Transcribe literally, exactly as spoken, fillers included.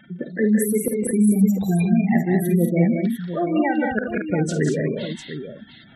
Are you sick of listening to every single day? Well, we have the perfect place for you.